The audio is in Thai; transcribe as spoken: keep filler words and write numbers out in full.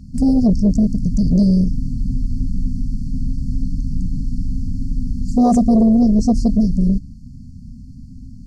ก็ระบบโทรศัพท์ปกติดีเราจะไปรู้เลยว่าเขาคิดแบบนี้